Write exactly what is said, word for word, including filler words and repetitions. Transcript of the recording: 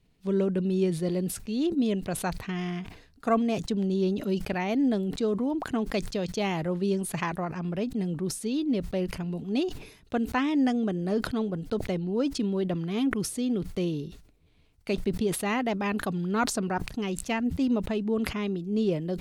Volodymyr Zelensky មានប្រសាសន៍ថាក្រុមអ្នកជំនាញអ៊ុយក្រែននឹងចូលរួមក្នុងកិច្ចចរចារវាងសហរដ្ឋអាមេរិកនិងរុស្ស៊ីនាពេលខាងមុខនេះប៉ុន្តែនឹងមិននៅក្នុងបន្ទប់តែមួយជាមួយតំណាងរុស្ស៊ីនោះទេកិច្ចពិភាក្សាដែលបានកំណត់សម្រាប់ថ្ងៃច័ន្ទទីម្ភៃបួនខែមីនានៅ